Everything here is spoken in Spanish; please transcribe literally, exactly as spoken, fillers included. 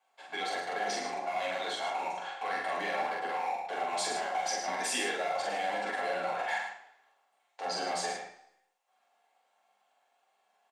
de los actores, y como una vaina les suena como por el cambio de nombre, pero, pero no sé exactamente si, ¿verdad? O sea, generalmente cambiaron el nombre. Entonces, no sé.